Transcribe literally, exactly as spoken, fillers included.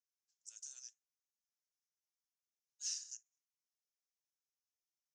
Zaten hani